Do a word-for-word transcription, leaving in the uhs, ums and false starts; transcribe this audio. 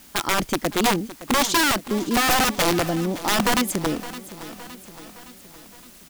ಆರ್ಥಿಕತೆಯು ಕೃಷಿ ಮತ್ತು ಇಂಗಾಲ ತೈಲವನ್ನು ಆಧರಿಸಿದೆ.